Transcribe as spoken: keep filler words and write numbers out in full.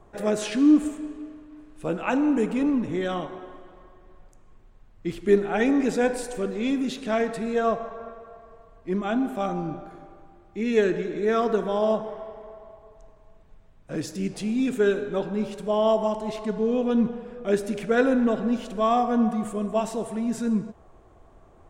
etwas schuf von Anbeginn her. Ich bin eingesetzt von Ewigkeit her im Anfang, ehe die Erde war. Als die Tiefe noch nicht war, ward ich geboren, als die Quellen noch nicht waren, die von Wasser fließen.